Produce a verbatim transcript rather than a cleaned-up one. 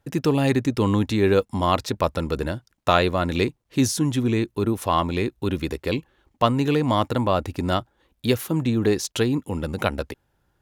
ആയിരത്തി തൊള്ളായിരത്തി തൊണ്ണൂറ്റിയേഴ് മാർച്ച് പത്തൊമ്പതിന് തായ്വാനിലെ ഹിസ്സുൻഞ്ചുവിലെ ഒരു ഫാമിലെ ഒരു വിതയ്ക്കൽ, പന്നികളെ മാത്രം ബാധിക്കുന്ന എഫ്എംഡിയുടെ സ്ട്രെയിൻ ഉണ്ടെന്ന് കണ്ടെത്തി.